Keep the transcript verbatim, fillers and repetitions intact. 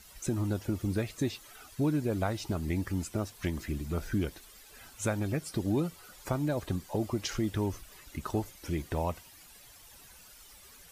achtzehnhundertfünfundsechzig wurde der Leichnam Lincolns nach Springfield überführt. Seine letzte Ruhe fand er auf dem Oak Ridge Friedhof, die Gruft pflegt dort